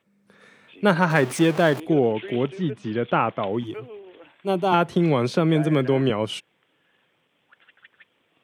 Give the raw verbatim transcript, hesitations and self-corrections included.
那他还接待过国际级的大导演。那大家听完上面这么多描述，